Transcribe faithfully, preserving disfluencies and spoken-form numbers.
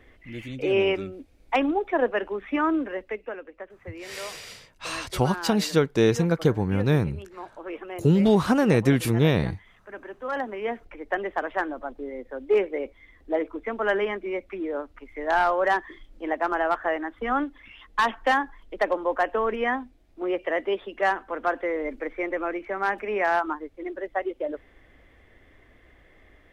Definitivamente. Eh, hay mucha repercusión respecto a lo que está sucediendo. 하, 저 학창 시절 때 생각해 보면은 공부하는 애들 중에 pero, pero todas las medidas que se están desarrollando a partir de eso, desde la discusión por la ley antidespidos que se da ahora en la Cámara Baja de Nación, hasta esta convocatoria muy estratégica por parte del presidente Mauricio Macri a más de cien empresarios y a los